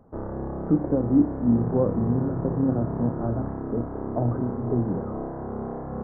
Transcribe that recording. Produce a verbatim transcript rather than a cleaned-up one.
Toute sa vie, il voit une immense admiration à l'architecte Henri Beyer.